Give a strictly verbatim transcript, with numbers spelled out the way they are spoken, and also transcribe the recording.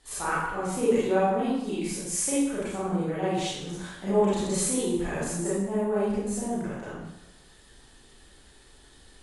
fact, I see that you have made use of sacred family relations in order to deceive persons in no way concerned with them.